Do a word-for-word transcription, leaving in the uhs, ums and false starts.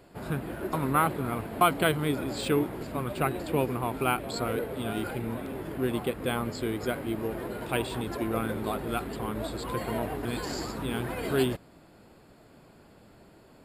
I'm a marathon runner. five K for me is short. It's on a track at twelve and a half laps, so you know you can really get down to exactly what pace you need to be running. Like the lap times, just click them off, and it's you know three.